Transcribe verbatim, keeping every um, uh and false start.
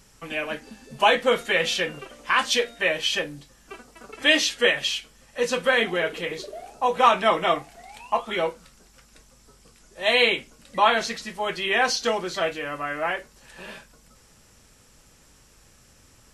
there, like viper fish and hatchet fish and fish fish. It's a very rare case. Oh god, no, no. Up we go. Hey, Mario sixty-four D S stole this idea, am I right?